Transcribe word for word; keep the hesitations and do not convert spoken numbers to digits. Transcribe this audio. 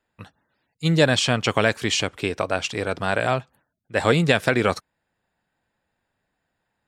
Ingyenesen csak a legfrissebb két adást éred már el, de ha ingyen felirat